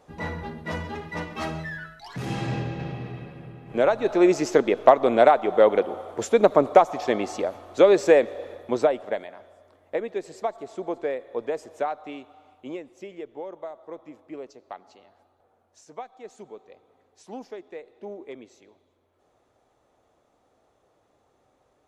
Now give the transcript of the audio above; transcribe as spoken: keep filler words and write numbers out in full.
Na radio televiziji Srbije, pardon, na radio Beogradu, postoji jedna fantastična emisija. Zove se Mozaik vremena. Emituje se svake subote od deset sati i njen cilj je borba protiv pilećeg pamćenja. Svake subote slušajte tu emisiju.